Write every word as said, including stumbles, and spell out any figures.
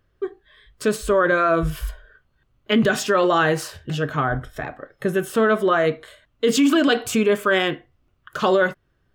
to sort of industrialize jacquard fabric. Because it's sort of like, it's usually like two different color